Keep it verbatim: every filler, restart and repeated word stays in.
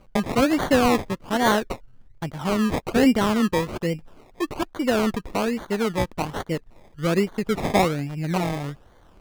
and so the sails were cut out, and the Huns turned down and bolted, and put to go into Torres River Basket, ready to go forward on the morrow.